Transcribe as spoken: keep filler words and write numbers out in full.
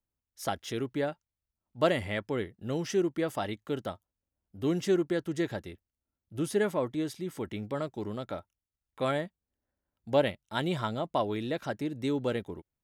सातशें रुपया? बरें हें पळय णवशें रुपया फारीक करतां. दोनशें रुपया तुजेखातीर. दुसऱ्या फावटी असलीं फटिंगपणां करूं नाका. कळ्ळें? बरें आनी हांगा पावयल्ल्या खातीर देव बरें करूं.